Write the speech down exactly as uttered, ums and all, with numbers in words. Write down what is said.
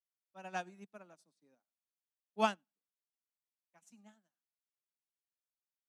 para la vida y para la sociedad. ¿Cuánto? Casi nada.